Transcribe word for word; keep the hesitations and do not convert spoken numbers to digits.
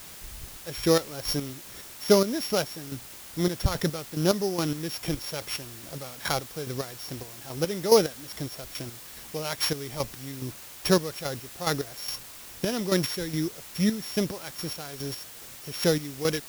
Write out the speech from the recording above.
a short lesson. So in this lesson, I'm going to talk about the number one misconception about how to play the ride cymbal and how letting go of that misconception will actually help you turbocharge your progress. Then I'm going to show you a few simple exercises to show you what it